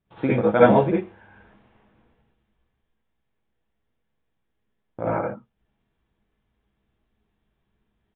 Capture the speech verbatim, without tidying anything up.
سيجما، فاهم قصدي؟